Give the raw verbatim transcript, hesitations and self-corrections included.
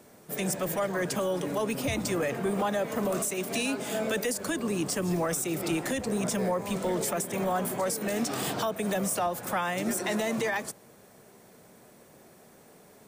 Things before and we were told, well, we can't do it. We want to promote safety, but this could lead to more safety. It could lead to more people trusting law enforcement, helping them solve crimes, and then they're actually